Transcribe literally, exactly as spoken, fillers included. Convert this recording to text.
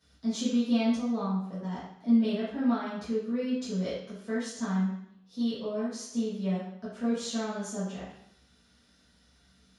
and she began to long for that, and made up her mind to agree to it the first time he or Stevia approached her on the subject.